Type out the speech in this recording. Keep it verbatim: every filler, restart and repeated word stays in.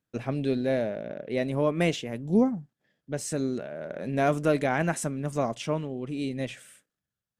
الحمد لله. يعني هو ماشي هتجوع، بس ال... ان افضل جعان احسن من افضل عطشان وريقي ناشف.